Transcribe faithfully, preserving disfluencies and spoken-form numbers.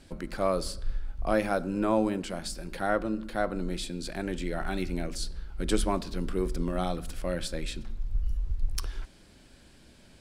Because I had no interest in carbon, carbon emissions, energy or anything else. I just wanted to improve the morale of the fire station.